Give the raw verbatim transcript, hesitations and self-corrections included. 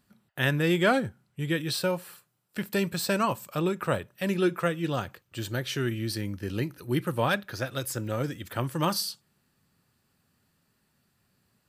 And there you go. You get yourself fifteen percent off a Loot Crate, any Loot Crate you like. Just make sure you're using the link that we provide because that lets them know that you've come from us.